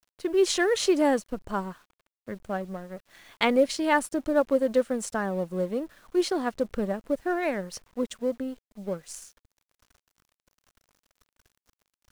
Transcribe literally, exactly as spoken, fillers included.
"To be sure she does, Papa," replied Margaret. "And if she has to put up with a different style of living, we shall have to put up with her airs, which will be worse."